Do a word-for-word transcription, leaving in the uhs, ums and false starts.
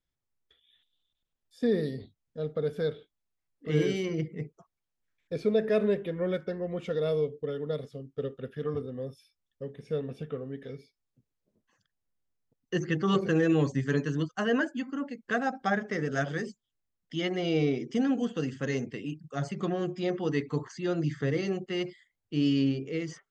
Sí, al parecer. Pues Y es una carne que no le tengo mucho agrado por alguna razón, pero prefiero los demás, aunque sean más económicas. es que No todos sé. tenemos diferentes gustos. Además, yo creo que cada parte de la res tiene, tiene un gusto diferente, y así como un tiempo de cocción diferente, y es